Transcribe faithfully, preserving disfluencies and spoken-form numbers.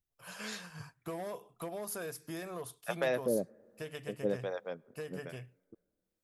¿Cómo, cómo se despiden los Espera, espera. químicos? ¿Qué, qué, qué, qué, Espera, espera, qué? espera, ¿Qué, espera, qué, espera. qué?